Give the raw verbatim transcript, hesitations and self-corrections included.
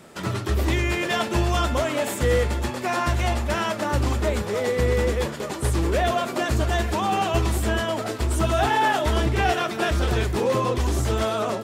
Filha do amanhecer, carregada do D e D. Sou eu a flecha da evolução. Sou eu, Mangueira, a flecha da evolução.